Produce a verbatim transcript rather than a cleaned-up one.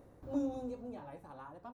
มึงมึงมึงอย่าไร้สาระได้ปะ